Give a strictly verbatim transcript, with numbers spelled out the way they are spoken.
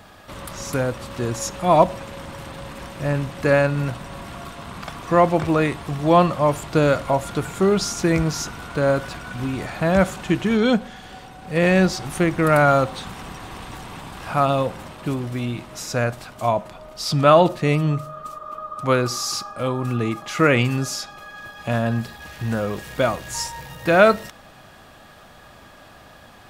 set this up, and then probably one of the of the first things that we have to do is figure out how do we set up smelting with only trains and no belts. That